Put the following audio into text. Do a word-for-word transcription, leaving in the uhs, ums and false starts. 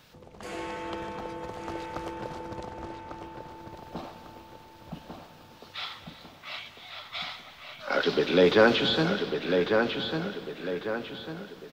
Out a bit late, aren't you, Senator? Out a bit late, aren't you, Senator? A bit late, aren't you, Senator?